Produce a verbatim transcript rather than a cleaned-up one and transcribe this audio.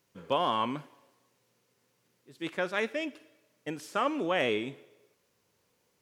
bum is because I think in some way